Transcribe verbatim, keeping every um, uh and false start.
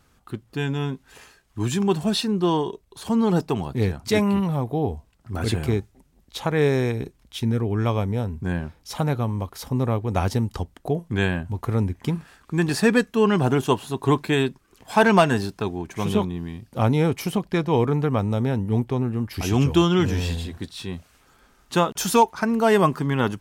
그때는 요즘보다 훨씬 더 서늘했던 것 같아요. 예, 쨍하고 이렇게 차례 지내러 올라가면 네. 산에 가면 막 서늘하고 낮엔 덥고 네. 뭐 그런 느낌? 근데 이제 세뱃돈을 받을 수 없어서 그렇게 화를 많이 내셨다고 주방장님이. 추석, 아니에요. 추석 때도 어른들 만나면 용돈을 좀 주시죠. 아, 용돈을 네. 주시지. 그렇지. 자, 추석 한가위만큼이나 아주